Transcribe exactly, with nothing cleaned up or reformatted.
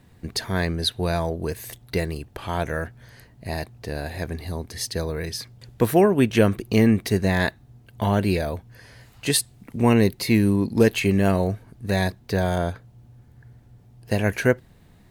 time as well with Denny Potter at uh, Heaven Hill Distilleries. Before we jump into that audio, just wanted to let you know that uh, that our trip